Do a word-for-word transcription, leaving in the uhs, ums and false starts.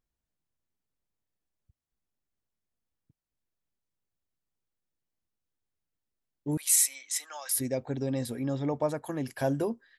Uy, sí, sí, no, estoy de acuerdo en eso. Y no solo pasa con el caldo,